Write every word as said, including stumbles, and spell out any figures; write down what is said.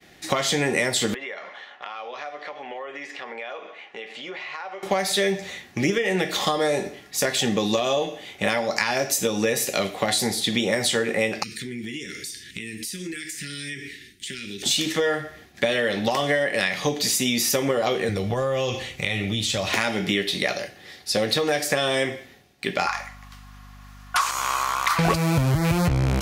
Question and answer video. Uh, we'll have a couple more of these coming out. If you have a question, leave it in the comment section below, and I will add it to the list of questions to be answered in upcoming videos. And until next time, travel cheaper, better, and longer, and I hope to see you somewhere out in the world, and we shall have a beer together. So until next time, goodbye.